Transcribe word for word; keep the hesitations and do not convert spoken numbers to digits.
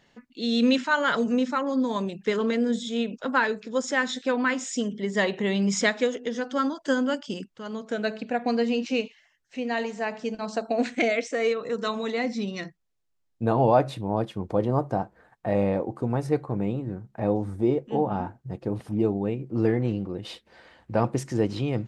E me fala, me fala o nome, pelo menos de, vai, o que você acha que é o mais simples aí para eu iniciar, que eu, eu já estou anotando aqui. Estou anotando aqui para quando a gente finalizar aqui nossa conversa, eu, eu dar uma olhadinha. Não, ótimo, ótimo, pode anotar. É, o que eu mais recomendo é o Uhum. V O A, né, que é o V O A Learning English. Dá uma pesquisadinha,